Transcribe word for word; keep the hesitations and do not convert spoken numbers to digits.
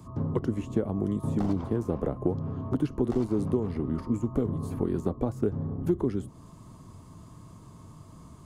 Oczywiście amunicji mu nie zabrakło, gdyż po drodze zdążył już uzupełnić swoje zapasy, wykorzystując